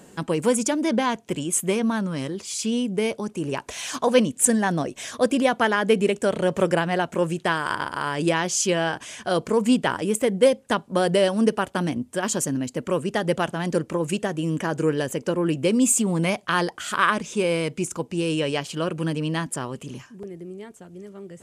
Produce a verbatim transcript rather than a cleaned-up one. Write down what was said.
Apoi, vă ziceam de Beatrice, de Emanuel și de Otilia. Au venit, sunt la noi. Otilia Palade, director programe la Provita Iași. Provita este de, de un departament, așa se numește, Provita, departamentul Provita din cadrul sectorului de misiune al Arhiepiscopiei Iașilor. Bună dimineața, Otilia! Bună dimineața, bine v-am găsit!